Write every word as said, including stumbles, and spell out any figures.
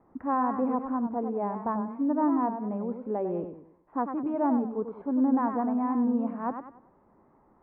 खा देहा फाहामसालिया बांसिन रां आरजिनाय असिलायै सासे बेरामिखौ थिसननो नाजानाया नेहाथ